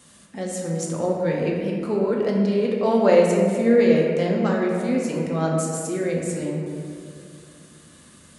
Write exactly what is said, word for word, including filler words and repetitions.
As for Mister Orgreave, he could, and did, always infuriate them by refusing to answer seriously.